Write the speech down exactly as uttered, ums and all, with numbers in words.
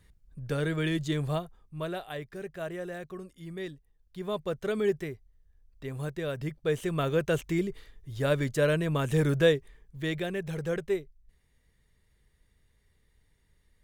दर वेळी जेव्हा मला आयकर कार्यालयाकडून ईमेल किंवा पत्र मिळते, तेव्हा ते अधिक पैसे मागत असतील या विचाराने माझे हृदय वेगाने धडधडते.